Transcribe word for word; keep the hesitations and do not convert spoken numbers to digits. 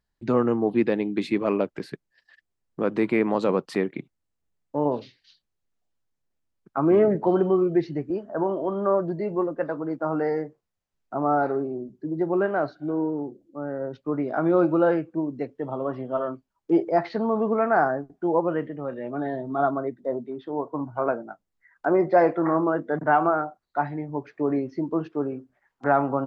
ধরনের মুভি ইদানিং বেশি ভালো লাগতেছে বা দেখে মজা পাচ্ছি আর কি। ও আমি কমেডি মুভি বেশি দেখি, এবং অন্য যদি বলো ক্যাটাগরি তাহলে আমার ওই তুমি যে বললে না স্লো স্টোরি, আমি ওইগুলা একটু দেখতে ভালোবাসি, কারণ ওই অ্যাকশন মুভিগুলো না একটু ওভার রেটেড হয়ে যায়, মানে মারামারি পিটাপিটি এসব এখন ভালো লাগে না। আমি চাই একটু নর্মাল একটা ড্রামা কাহিনী হোক, স্টোরি সিম্পল স্টোরি, গ্রামগঞ্জ